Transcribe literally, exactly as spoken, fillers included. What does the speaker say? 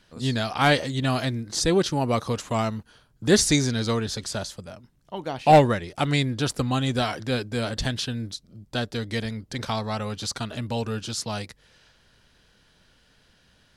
You know, I you know, and say what you want about Coach Prime. This season is already a success for them. Oh gosh, yeah. Already. I mean, just the money, the the the attention that they're getting in Colorado is just kind of in Boulder, just like